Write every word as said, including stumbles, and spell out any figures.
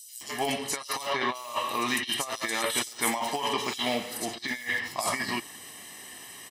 Vom putea scoate la licitație acest semafor după ce vom obține avizul